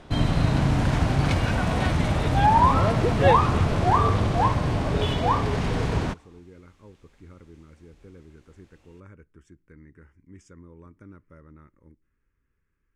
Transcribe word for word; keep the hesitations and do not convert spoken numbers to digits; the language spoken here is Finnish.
Oli vielä autotkin harvinaisia televisiota siitä, kun on lähdetty sitten, niin missä me ollaan tänä päivänä, on